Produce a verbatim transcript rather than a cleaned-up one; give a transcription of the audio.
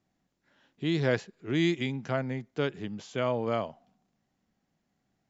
He has reincarnated himself well.